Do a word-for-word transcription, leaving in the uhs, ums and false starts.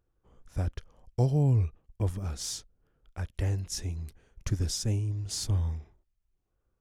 that all of us are dancing to the same song.